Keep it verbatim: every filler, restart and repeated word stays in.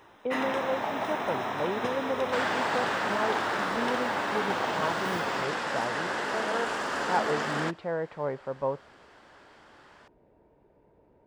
in the relationship, or later in the relationship, and I really didn't have any great guidance for her. That was new territory for both